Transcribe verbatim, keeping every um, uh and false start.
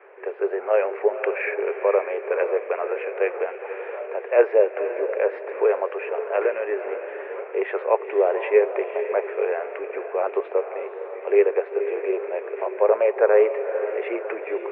Ez egy nagyon fontos paraméter ezekben az esetekben. Tehát ezzel tudjuk ezt folyamatosan ellenőrizni, és az aktuális értéknek megfelelően tudjuk változtatni a lélegeztetőgépnek a paramétereit, és így tudjuk